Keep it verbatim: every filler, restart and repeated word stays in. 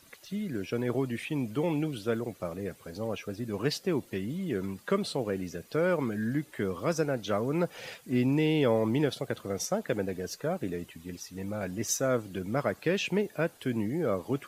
Cty, le jeune héros du film dont nous allons parler à présent, a choisi de rester au pays. Comme son réalisateur, Luc Razanadjaone est né en mille neuf cent quatre-vingt-cinq à Madagascar. Il a étudié le cinéma à l'E S A V de Marrakech, mais a tenu à retourner